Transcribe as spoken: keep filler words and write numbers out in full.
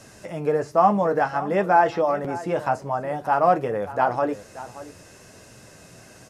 انگلستان مورد حمله و شعارنویسی خصمانه قرار گرفت، در حالی